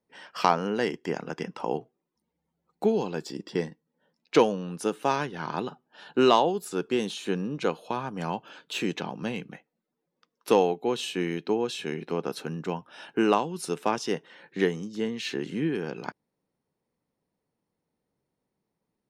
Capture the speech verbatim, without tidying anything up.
含泪点了点头。过了几天，种子发芽了，老子便循着花苗去找妹妹。走过许多许多的村庄，老子发现人烟是越来